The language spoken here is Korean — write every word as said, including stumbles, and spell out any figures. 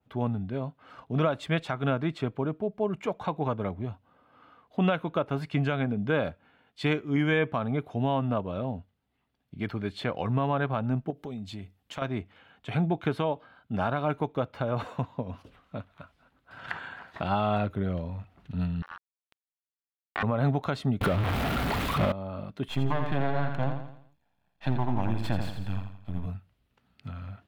두었는데요. 오늘 아침에 작은 아들이 제 볼에 뽀뽀를 쪽 하고 가더라고요. 혼날 것 같아서 긴장했는데 제 의외의 반응에 고마웠나 봐요. 이게 도대체 얼마 만에 받는 뽀뽀인지 차디 저 행복해서 날아갈 것 같아요. 아 그래요. 음. 얼마나 행복하십니까? 아, 또 진부 한편에 행복은 멀리 있지 않습니다, 여러분. 아.